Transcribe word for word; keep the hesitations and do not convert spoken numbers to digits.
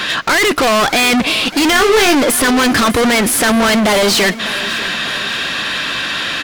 article. And you know when someone compliments someone that is your